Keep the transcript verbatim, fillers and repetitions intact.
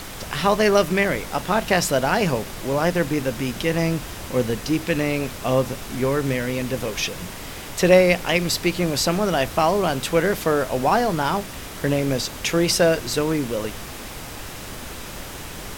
How They Love Mary, a podcast that I hope will either be the beginning or the deepening of your Marian devotion. Today, I'm speaking with someone that I followed on Twitter for a while now. Her name is Teresa Zoe Willie.